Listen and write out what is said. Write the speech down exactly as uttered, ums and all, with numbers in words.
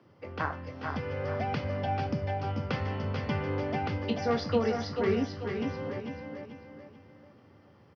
app. app. Its source code is free.